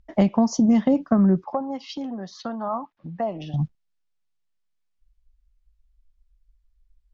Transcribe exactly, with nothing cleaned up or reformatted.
est considéré comme le premier film sonore belge.